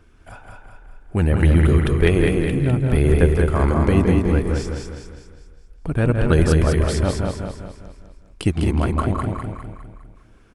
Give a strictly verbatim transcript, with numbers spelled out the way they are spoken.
Whenever you go to bathe, do not bathe at the common bathing place, but at a place by yourself. Give me my coin.